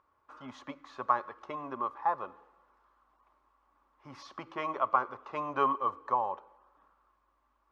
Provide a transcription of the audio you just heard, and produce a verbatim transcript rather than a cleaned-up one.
Matthew speaks about the kingdom of heaven. He's speaking about the kingdom of God.